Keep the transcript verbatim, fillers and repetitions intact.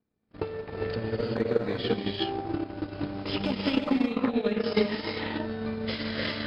Então eu que agradeço isso. Você quer sair comigo hoje?